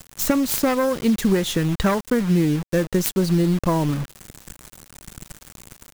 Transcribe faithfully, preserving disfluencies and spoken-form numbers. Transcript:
some subtle intuition, Telford knew that this was Min Palmer.